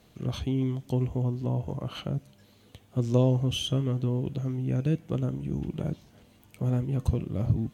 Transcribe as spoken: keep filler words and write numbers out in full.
رحیم. قل هو الله احد الله الصمد لم یلد ولم یولد ولم یکن له